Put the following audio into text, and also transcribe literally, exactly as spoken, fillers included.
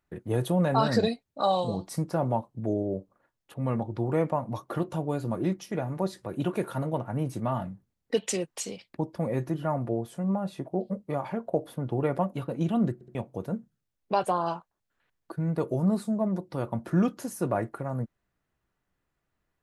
아, 예전에는 그래? 어, 어, 진짜 막 뭐, 정말 막 노래방, 막 그렇다고 해서 막 일주일에 한 번씩 막 이렇게 가는 건 아니지만, 그치, 그치. 보통 애들이랑 뭐 술 마시고, 어? 야, 할 거 없으면 노래방? 약간 이런 느낌이었거든? 맞아. 근데 어느 순간부터 약간 블루투스 마이크라는